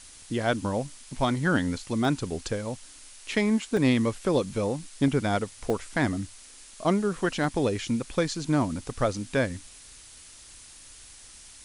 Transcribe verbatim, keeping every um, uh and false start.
The admiral, upon hearing this lamentable tale, changed the name of Philipville into that of Port Famine, under which appellation the place is known at the present day.